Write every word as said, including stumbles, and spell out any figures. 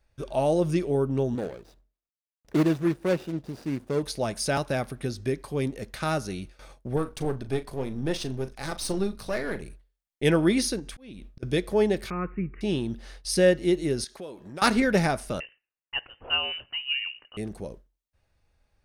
all of the ordinal noise. It is refreshing to see folks like South Africa's Bitcoin Ekazi work toward the Bitcoin mission with absolute clarity. In a recent tweet, the Bitcoin Ekazi team said it is, quote, not here to have fun, end quote.